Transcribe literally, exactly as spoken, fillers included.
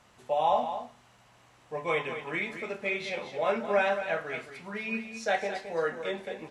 fall. We're going to breathe for the patient one breath every three seconds for an infant.